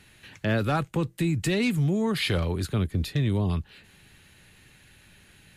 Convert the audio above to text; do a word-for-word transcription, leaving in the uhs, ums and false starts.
Uh, that, but the Dave Moore show is going to continue on.